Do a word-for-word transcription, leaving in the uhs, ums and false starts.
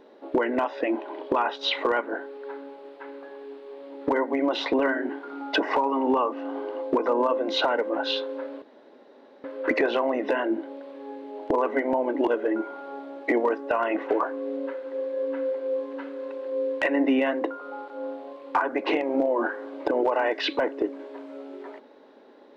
where nothing lasts forever, where we must learn to fall in love with the love inside of us, because only then will every moment living be worth dying for. And in the end, I became more than what I expected.